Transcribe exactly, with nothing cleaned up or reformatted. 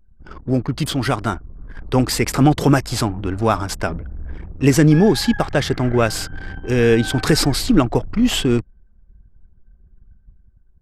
où on cultive son jardin. Donc c'est extrêmement traumatisant de le voir instable. Les animaux aussi partagent cette angoisse. Euh, ils sont très sensibles, encore plus euh,